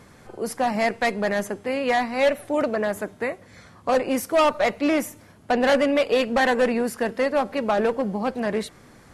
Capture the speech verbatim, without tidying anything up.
उसका hair pack बना सकते हैं या हेयर फूड बना सकते हैं, और इसको आप एटलीस्ट पंद्रह दिन में एक बार अगर यूज करते हैं तो आपके बालों को बहुत नरिश